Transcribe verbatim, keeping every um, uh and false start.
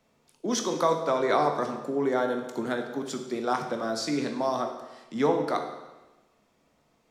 Uskon kautta oli Abraham kuuliainen, kun hänet kutsuttiin lähtemään siihen maahan, jonka